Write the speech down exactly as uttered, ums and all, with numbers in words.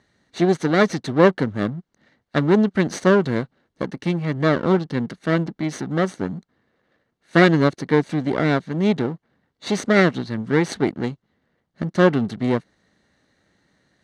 She was delighted to welcome him, and when the prince told her that the king had now ordered him to find a piece of muslin fine enough to go through the eye of a needle, she smiled at him very sweetly and told him to be a